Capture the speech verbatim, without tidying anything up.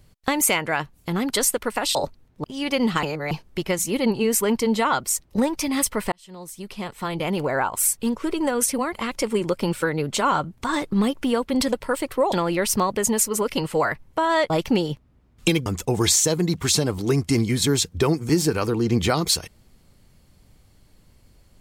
I'm Sandra, and I'm just the professional. You didn't hire me because you didn't use LinkedIn Jobs. LinkedIn has professionals you can't find anywhere else, including those who aren't actively looking for a new job, but might be open to the perfect role your small business was looking for. But like me. In a month, over seventy percent of LinkedIn users don't visit other leading job sites.